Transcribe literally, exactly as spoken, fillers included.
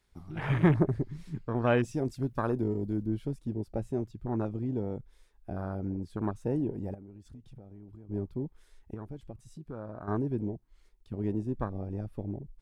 On va essayer un petit peu de parler de, de- de choses qui vont se passer un petit peu en avril euh, euh, sur Marseille. Il y a la mûrisserie qui va réouvrir bientôt. Et en fait, je participe à, à un événement qui est organisé par euh, Léa Formand.